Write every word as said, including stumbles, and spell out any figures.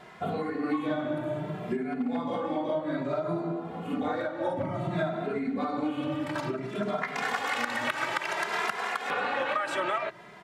seluruh Indonesia dengan motor-motor yang baru supaya operasinya lebih bagus, lebih cepat. Operasional